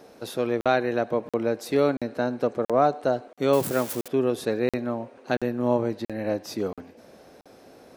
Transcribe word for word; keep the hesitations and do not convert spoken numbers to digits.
a sollevare la popolazione tanto provata e offra un futuro sereno alle nuove generazioni.